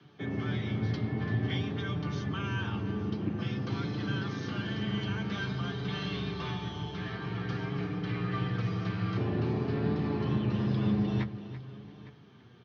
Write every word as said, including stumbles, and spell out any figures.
Can't help but smile. Hey, what can I say? I got my game on.